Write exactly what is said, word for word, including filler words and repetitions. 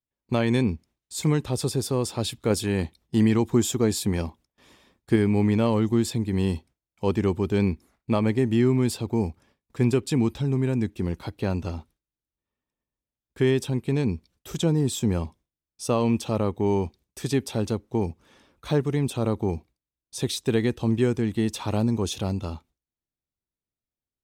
나이는 스물다섯에서 사십까지 임의로 볼 수가 있으며 그 몸이나 얼굴 생김이 어디로 보든 남에게 미움을 사고 근접지 못할 놈이란 느낌을 갖게 한다. 그의 장기는 투전이 있으며 싸움 잘하고 트집 잘 잡고 칼부림 잘하고 색시들에게 덤비어들기 잘하는 것이라 한다.